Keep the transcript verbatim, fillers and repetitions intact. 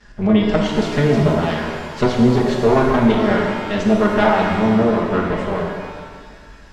And when he touched the strings of the lyre, such music stored on the air as never God nor mortal heard before.